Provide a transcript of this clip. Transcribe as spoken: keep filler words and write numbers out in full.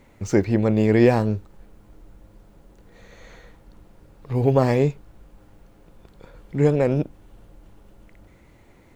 หนังสือพิมพ์วันนี้หรือยังรู้ไหมเรื่องนั้น